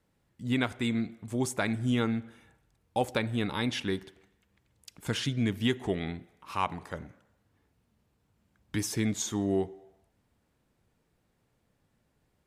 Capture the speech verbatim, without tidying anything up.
je nachdem, wo es dein Hirn auf dein Hirn einschlägt, verschiedene Wirkungen haben können. Bis hin zu